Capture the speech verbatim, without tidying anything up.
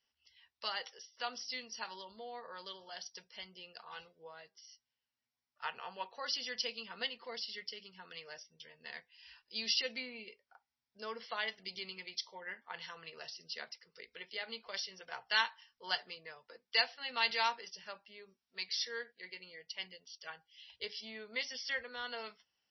But some students have a little more or a little less depending on what on, on what courses you're taking, how many courses you're taking, how many lessons are in there. You should be notified at the beginning of each quarter on how many lessons you have to complete. But if you have any questions about that, let me know. But definitely my job is to help you make sure you're getting your attendance done. If you miss a certain amount of